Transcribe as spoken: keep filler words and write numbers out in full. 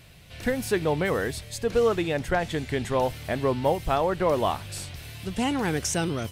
turn signal mirrors, stability and traction control, and remote power door locks. The panoramic sunroof